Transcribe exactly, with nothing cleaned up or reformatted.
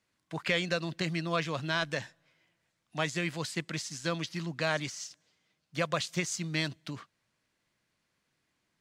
porque ainda não terminou a jornada, mas eu e você precisamos de lugares de abastecimento.